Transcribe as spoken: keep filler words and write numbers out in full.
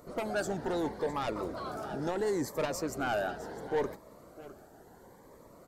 pongas un producto malo, no le disfraces nada, porque